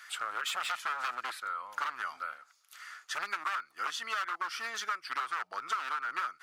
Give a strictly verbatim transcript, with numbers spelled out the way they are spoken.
저 열심히 실수하는 사람들이 있어요. 그럼요. 네. 재밌는 건 열심히 하려고 쉬는 시간 줄여서 먼저 일어나면